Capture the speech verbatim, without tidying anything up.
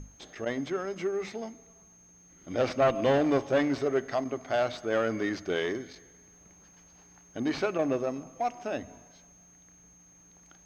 stranger in Jerusalem, and hast not known the things that are come to pass there in these days? And he said unto them, What things?